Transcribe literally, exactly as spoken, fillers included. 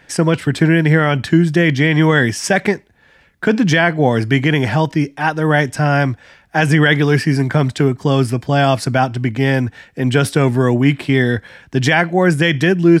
So much for tuning in here on Tuesday, January second. Could the Jaguars be getting healthy at the right time as the regular season comes to a close? The playoffs about to begin in just over a week here. The Jaguars, they did lose